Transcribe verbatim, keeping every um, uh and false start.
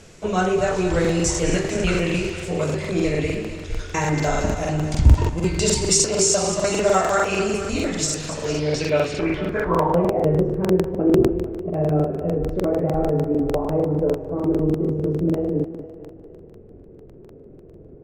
Money that we raise in the community for the community, and uh, and we just recently celebrated our, our eightieth year just a couple of years ago, so we keep it rolling. And it is kind of funny that uh, it started out as the wives of prominent businessmen